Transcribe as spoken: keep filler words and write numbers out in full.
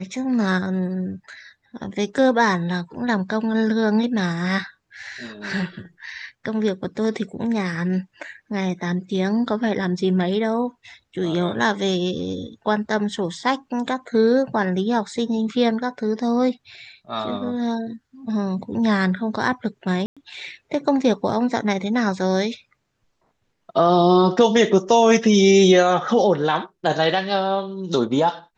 Nói chung là ừm, về cơ bản là cũng làm công ăn lương ấy mà. Ừ. Công việc của tôi thì cũng nhàn, ngày tám tiếng có phải làm gì mấy đâu. Chủ yếu Ờ. là về quan tâm sổ sách các thứ, quản lý học sinh sinh viên các thứ thôi. Chứ Ờ. ờ, cũng nhàn, không có áp lực mấy. Thế công việc của ông dạo này thế nào rồi? Ờ, công việc của tôi thì ờ, không ổn lắm. Đợt này đang ờ, đổi việc.